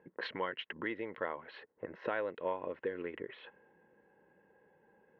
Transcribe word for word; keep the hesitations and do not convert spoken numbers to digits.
marched breathing prowess in silent awe of their leaders.